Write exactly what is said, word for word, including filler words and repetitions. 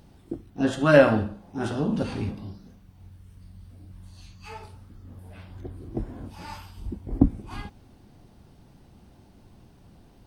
as well as older people.